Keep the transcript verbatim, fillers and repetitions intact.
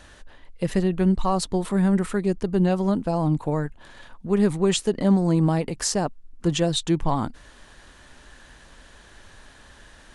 If it had been possible for him to forget the benevolent Valancourt, would have wished that Emily might accept the just Du Pont.